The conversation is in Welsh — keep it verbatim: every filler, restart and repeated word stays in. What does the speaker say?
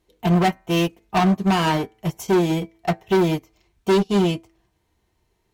enwedig ond mae y tŷ y pryd dihid